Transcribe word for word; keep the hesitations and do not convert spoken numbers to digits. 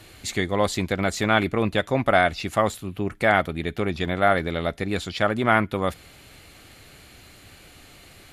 I colossi internazionali pronti a comprarci. Fausto Turcato, direttore generale della Latteria Sociale di Mantova.